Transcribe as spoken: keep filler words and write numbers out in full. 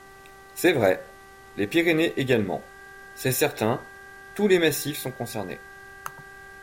C'est vrai, les Pyrénées également. C'est certain, tous les massifs sont concernés.